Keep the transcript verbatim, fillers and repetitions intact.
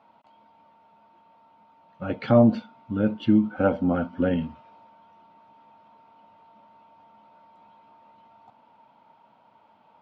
I can't let you have my plane.